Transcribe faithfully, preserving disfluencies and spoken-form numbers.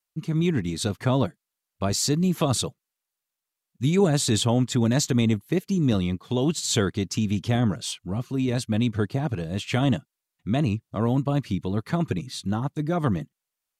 Communities of Color by Sidney Fussell. The U S is home to an estimated fifty million closed-circuit T V cameras, roughly as many per capita as China. Many are owned by people or companies, not the government.